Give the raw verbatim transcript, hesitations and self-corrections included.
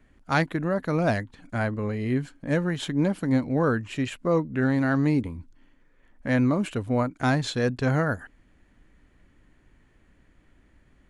I could recollect, I believe, every significant word she spoke during our meeting, and most of what I said to her.